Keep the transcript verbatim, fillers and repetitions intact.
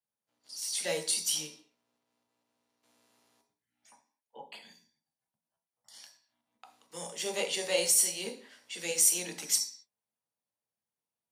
Si tu l'as étudié. Ok. Bon, je vais, je vais essayer. Je vais essayer de t'expliquer.